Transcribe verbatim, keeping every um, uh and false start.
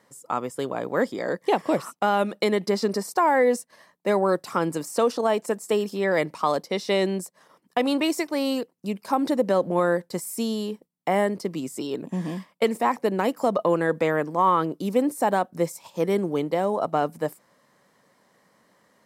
It's obviously why we're here. Yeah, of course. Um, in addition to stars, there were tons of socialites that stayed here and politicians. I mean, basically, you'd come to the Biltmore to see and to be seen. Mm-hmm. In fact, the nightclub owner, Baron Long, even set up this hidden window above the